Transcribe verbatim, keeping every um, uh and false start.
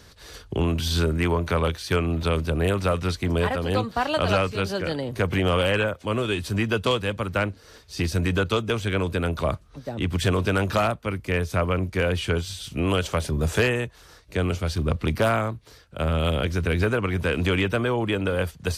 Uns diuen que eleccions al gener, els altres que immediatament... Ara tothom parla d'eleccions al gener. Que, que primavera... Bueno, he sentit de tot, eh? Per tant, si he sentit de tot, deu ser que no ho tenen clar. Ja. I potser no ho tenen clar perquè saben que això és, no és fàcil de fer, que no és fàcil d'aplicar, eh, etcètera, etcètera, perquè en teoria també ho haurien d'haver